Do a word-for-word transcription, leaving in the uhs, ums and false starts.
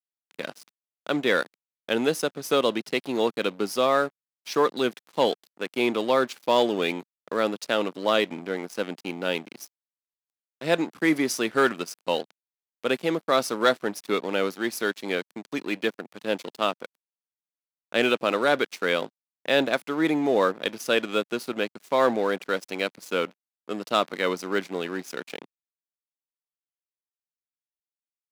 I'm Derek, and in this episode I'll be taking a look at a bizarre, short-lived cult that gained a large following around the town of Leiden during the seventeen nineties. I hadn't previously heard of this cult, but I came across a reference to it when I was researching a completely different potential topic. I ended up on a rabbit trail, and after reading more, I decided that this would make a far more interesting episode than the topic I was originally researching.